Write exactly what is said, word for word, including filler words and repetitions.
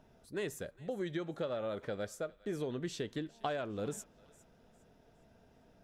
Neyse bu video bu kadar arkadaşlar. Biz onu bir şekil ayarlarız.